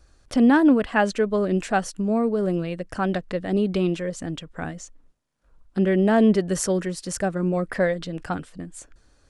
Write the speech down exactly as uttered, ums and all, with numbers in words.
To none would Hasdrubal entrust more willingly the conduct of any dangerous enterprise. Under none did the soldiers discover more courage and confidence.